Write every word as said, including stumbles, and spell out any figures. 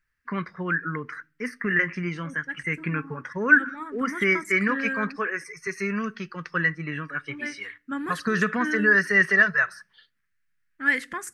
contrôle l'autre? Est-ce que l'intelligence artificielle qui nous Exactement. contrôle Maman, ou maman, je c'est pense c'est nous qui que contrôle c'est c'est nous qui contrôle l'intelligence ouais, artificielle? maman, Parce je que pense je pense que c'est que le c'est c'est l'inverse. ouais, je pense